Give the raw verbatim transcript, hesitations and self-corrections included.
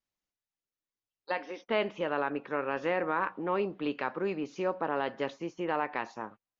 L'existència de la microreserva no implica prohibició per a l'exercici de la caça.